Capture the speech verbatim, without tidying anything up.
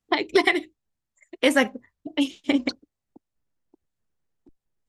Claro, exacto.